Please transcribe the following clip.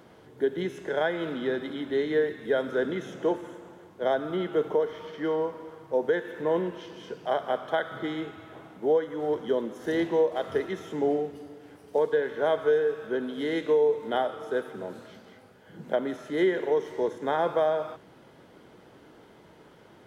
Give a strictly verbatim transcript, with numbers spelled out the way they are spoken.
Gdis krajnie ideje jansenistów ranniby Kościół obecnąć a ataki wojującego ateizmu oderzawy w niego na zewnątrz. Ta misja rozpoznawa